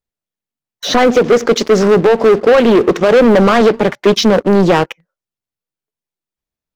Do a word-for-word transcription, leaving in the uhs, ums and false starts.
Шансів вискочити з глибокої колії у тварин немає практично ніяких.